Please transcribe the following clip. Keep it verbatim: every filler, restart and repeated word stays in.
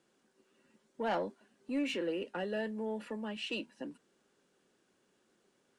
Well, usually I learn more from my sheep than